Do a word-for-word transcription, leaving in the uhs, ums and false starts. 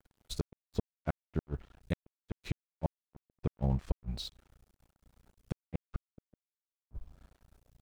after and secure their own funds.